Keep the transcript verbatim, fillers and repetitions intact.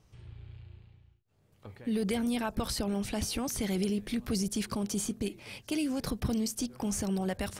Le dernier rapport sur l'inflation s'est révélé plus positif qu'anticipé. Quel est votre pronostic concernant la performance